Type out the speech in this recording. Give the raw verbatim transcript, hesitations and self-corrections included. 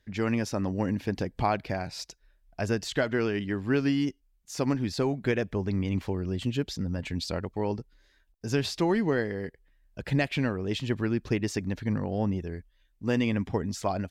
for joining us on the Wharton FinTech podcast. As I described earlier, you're really someone who's so good at building meaningful relationships in the venture and startup world. Is there a story where a connection or relationship really played a significant role in either landing an important slot in a